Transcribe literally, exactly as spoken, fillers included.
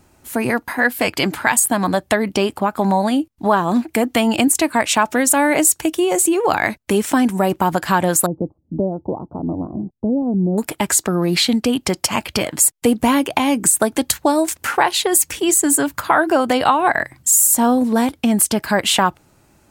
For your perfect impress them on the third date guacamole? Well, good thing Instacart shoppers are as picky as you are. They find ripe avocados like it's their guac on the line. They are milk expiration date detectives. They bag eggs like the twelve precious pieces of cargo they are. So let Instacart shop.